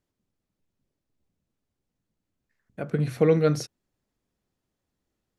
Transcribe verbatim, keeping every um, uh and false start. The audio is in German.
Ja, bin ich voll und ganz